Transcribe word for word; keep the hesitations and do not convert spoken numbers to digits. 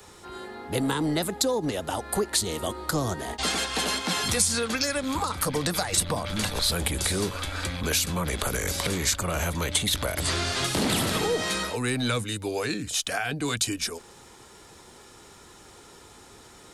My mum never told me about Quicksave on corner. This is a really remarkable device, Bond. Well, thank you, Q. Miss Moneypenny, please could I have my teeth back? Oh, you're in, lovely boy. Stand to attention.